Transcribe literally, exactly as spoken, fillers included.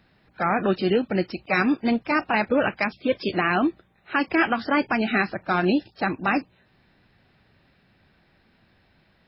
ក៏ដូចជារឿងពាណិជ្ជកម្មនិងការប្រែប្រួលអាកាសធាតុជាដើមហើយការដោះស្រាយបញ្ហាសកលនេះចាំបាច់